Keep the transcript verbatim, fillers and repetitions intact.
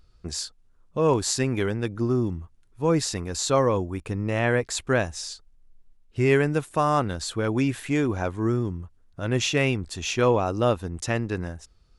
O singer in the gloom, voicing a sorrow we can ne'er express, here in the farness where we few have room, unashamed to show our love and tenderness.